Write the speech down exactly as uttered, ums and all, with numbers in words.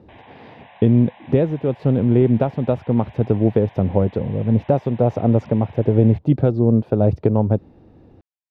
in der Situation im Leben das und das gemacht hätte, wo wäre ich dann heute? Oder wenn ich das und das anders gemacht hätte, wenn ich die Person vielleicht genommen hätte,